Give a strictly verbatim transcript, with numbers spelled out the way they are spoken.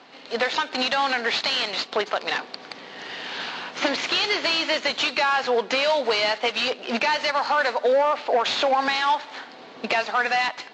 If there's something you don't understand, just please let me know. Some skin diseases that you guys will deal with. Have you, you guys ever heard of O R F or sore mouth? You guys heard of that?